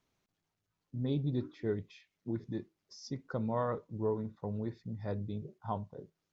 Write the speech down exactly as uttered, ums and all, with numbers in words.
Maybe the church, with the sycamore growing from within, had been haunted.